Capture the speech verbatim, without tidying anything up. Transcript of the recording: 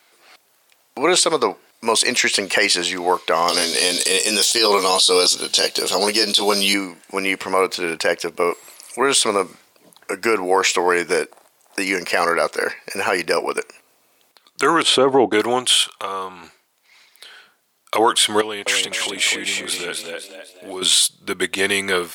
What are some of the most interesting cases you worked on in, in, in the field and also as a detective? I want to get into when you when you promoted to the detective, but what are some of the a good war story that, that you encountered out there and how you dealt with it? There were several good ones. Um, I worked some really interesting police shootings that, that was the beginning of